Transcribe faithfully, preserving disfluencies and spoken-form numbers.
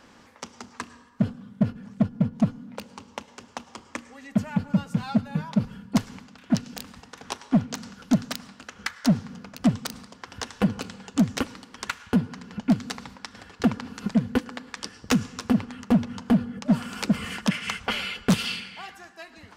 Will you try with us out now? That's it, thank you.